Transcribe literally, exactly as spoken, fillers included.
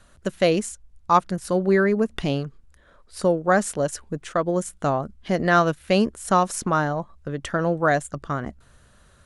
The face, often so weary with pain, so restless with troublous thought, had now the faint, soft smile of eternal rest upon it.